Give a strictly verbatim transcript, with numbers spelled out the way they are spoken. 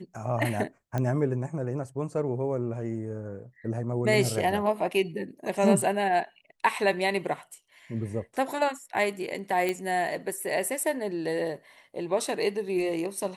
اه هنع- هنعمل ان احنا لقينا سبونسر وهو اللي هي اللي هيمول لنا ماشي، انا الرحله. موافقة جدا، خلاص انا احلم يعني براحتي. بالظبط. طب خلاص عادي، انت عايزنا بس اساسا ال- البشر قدر ي- يوصل